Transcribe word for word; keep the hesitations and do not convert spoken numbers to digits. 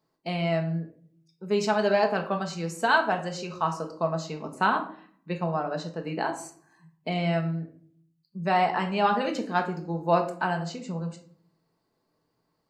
והיא שם מדברת על כל מה שהיא עושה, ועל זה שהיא יכולה לעשות כל מה שהיא רוצה, והיא כמובן לובשת אדידס. ואני אמרתי לי שקראתי תגובות על אנשים שאומרים